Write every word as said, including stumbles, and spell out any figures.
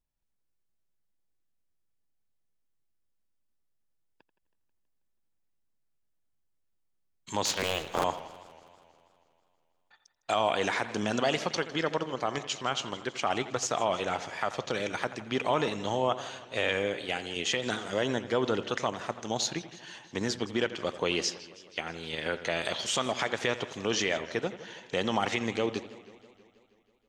مصريين اه. اه الى حد ما انا بقى لي فتره كبيره برضو ما اتعاملتش معاه عشان ما اكدبش عليك، بس اه الى ف- فتره الى حد كبير اه، لان هو آه يعني شئنا ام ابينا الجوده اللي بتطلع من حد مصري بنسبه كبيره بتبقى كويسه. يعني آه، ك- خصوصا لو حاجه فيها تكنولوجيا او كده، لانهم عارفين ان جوده